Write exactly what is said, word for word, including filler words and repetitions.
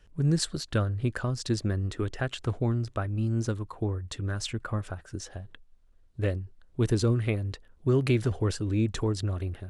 When this was done, he caused his men to attach the horns by means of a cord to Master Carfax's head. Then, with his own hand, Will gave the horse a lead towards Nottingham.